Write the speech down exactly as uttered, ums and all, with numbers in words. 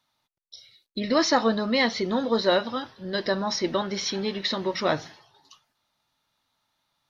Il doit sa renommée à ses nombreuses œuvres, notamment ses bandes dessinées luxembourgeoises.